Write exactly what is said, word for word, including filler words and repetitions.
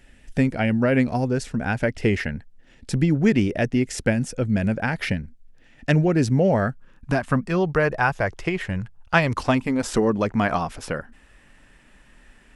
Think I am writing all this from affectation, to be witty at the expense of men of action. And what is more, that from ill-bred affectation I am clanking a sword like my officer.